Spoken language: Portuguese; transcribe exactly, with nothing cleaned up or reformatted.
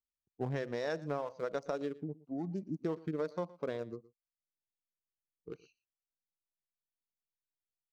Com remédio, não. Você vai gastar dinheiro com tudo e teu filho vai sofrendo. Poxa.